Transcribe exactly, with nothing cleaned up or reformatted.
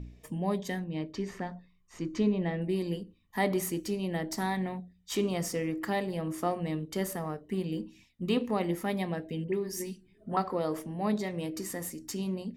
moja mia tisa sitini na mbili hadi sitini na tano chini ya serikali ya Mfalme Mtesa wa Pili, ndipo alifanya mapinduzi mwaka wa elfu moja mia tisa sitini